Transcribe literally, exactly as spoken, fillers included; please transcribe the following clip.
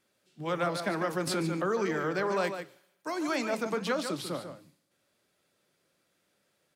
what I was kind of referencing earlier. They were like, bro, you ain't nothing but Joseph's son.